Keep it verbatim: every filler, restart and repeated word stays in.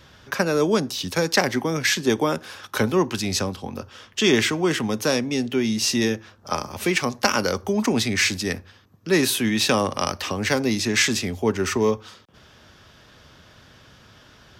看待的问题，他的价值观和世界观可能都是不尽相同的。这也是为什么在面对一些啊非常大的公众性事件，类似于像啊唐山的一些事情，或者说